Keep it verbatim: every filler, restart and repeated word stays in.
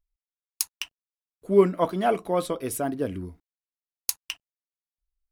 Kuon ok nyal koso e sand jaluo.